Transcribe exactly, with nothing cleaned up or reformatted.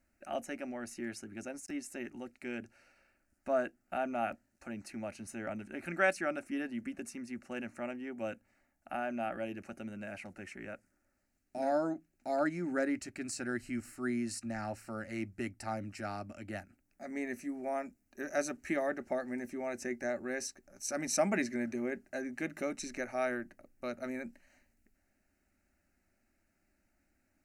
I'll take them more seriously because N C State looked good, but I'm not putting too much into their undefeated. Congrats, you're undefeated. You beat the teams you played in front of you, but I'm not ready to put them in the national picture yet. Are Are you ready to consider Hugh Freeze now for a big-time job again? I mean, if you want, as a P R department, if you want to take that risk, I mean, somebody's going to do it. Good coaches get hired, but, I mean,